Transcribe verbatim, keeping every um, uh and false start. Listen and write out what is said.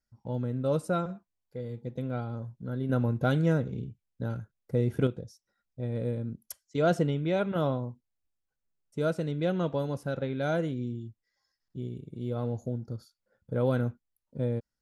o Mendoza, que, que tenga una linda montaña y nada, que disfrutes. Eh, si vas en invierno, si vas en invierno podemos arreglar y, y- y vamos juntos. Pero bueno.